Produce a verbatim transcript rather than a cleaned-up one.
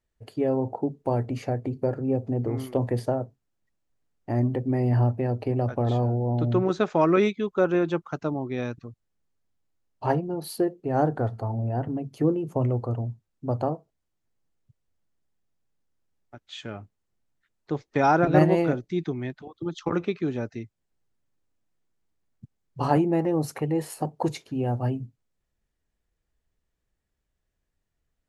किया वो खूब पार्टी शार्टी कर रही है अपने दोस्तों हम्म। के साथ। एंड मैं यहाँ पे अकेला पड़ा अच्छा, हुआ तो तुम हूँ। उसे फॉलो ही क्यों कर रहे हो जब खत्म हो गया है तो? भाई मैं उससे प्यार करता हूँ यार, मैं क्यों नहीं फॉलो करूँ? बताओ। अच्छा, तो प्यार अगर वो मैंने करती तुम्हें तो वो तुम्हें छोड़ के क्यों जाती? भाई मैंने उसके लिए सब कुछ किया भाई।